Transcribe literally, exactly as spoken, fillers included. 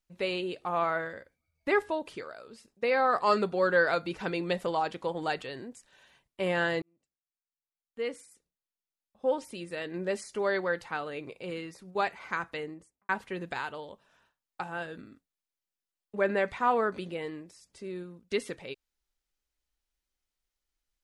they are, they're folk heroes. They are on the border of becoming mythological legends. And this whole season, this story we're telling is what happens after the battle, um, when their power begins to dissipate.